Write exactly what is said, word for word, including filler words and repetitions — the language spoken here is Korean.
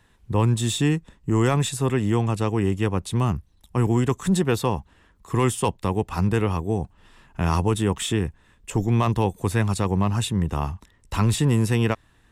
넌지시 요양시설을 이용하자고 얘기해봤지만 오히려 큰 집에서 그럴 수 없다고 반대를 하고 아버지 역시 조금만 더 고생하자고만 하십니다. 당신 인생이라